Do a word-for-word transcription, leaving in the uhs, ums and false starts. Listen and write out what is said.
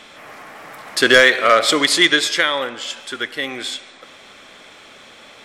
Today, uh, so we see this challenge to the king's